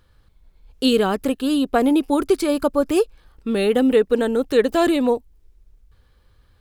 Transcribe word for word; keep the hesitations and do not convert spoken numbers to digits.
ఈ రాత్రికి ఈ పనిని పూర్తి చేయకపోతే మేడమ్ రేపు నన్ను తిడతారేమో.